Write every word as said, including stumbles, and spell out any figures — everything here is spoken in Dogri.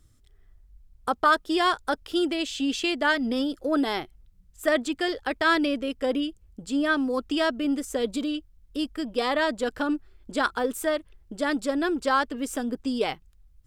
अपाकिया अक्खीं दे शीशे दा नेईं होना ऐ, सर्जिकल हटाने दे करी जि'यां मोतियाबिंद सर्जरी, इक गैह्‌रा जखम जां अल्सर, जां जनम जात विसंगति ऐ।